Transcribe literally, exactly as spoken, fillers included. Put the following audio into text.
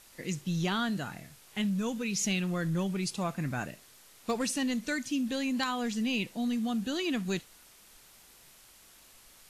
is beyond dire. And nobody's saying a word. Nobody's talking about it. But we're sending thirteen billion dollars in aid, only one billion dollars of which